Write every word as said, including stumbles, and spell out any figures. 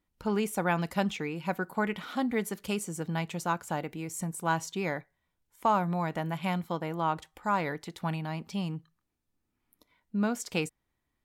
Police around the country have recorded hundreds of cases of nitrous oxide abuse since last year, far more than the handful they logged prior to twenty nineteen. Most cases